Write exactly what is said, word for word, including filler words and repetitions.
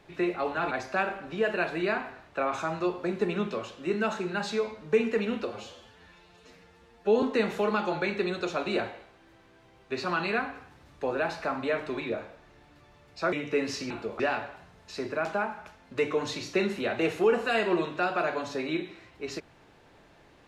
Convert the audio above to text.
a un hábito, a estar día tras día trabajando veinte minutos, yendo al gimnasio veinte minutos. Ponte en forma con veinte minutos al día. De esa manera podrás cambiar tu vida. ¿Sabes? Intensidad. Se trata de consistencia, de fuerza de voluntad para conseguir ese